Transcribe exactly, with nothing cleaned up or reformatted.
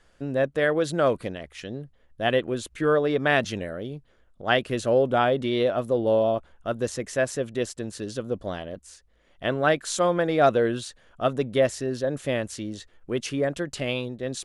that there was no connection, that it was purely imaginary, like his old idea of the law of the successive distances of the planets, and like so many others of the guesses and fancies which he entertained in